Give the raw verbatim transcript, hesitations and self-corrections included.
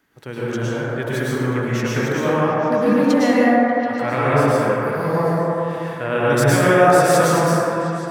A to je dobře. Je to, že se to píše Peštová. Dobrý večer. A Karel zase. Dneska se